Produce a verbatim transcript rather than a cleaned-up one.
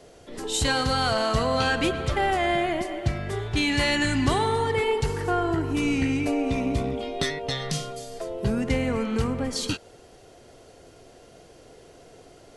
シャワーを浴びて入れるモーニングコーヒー腕を伸ばし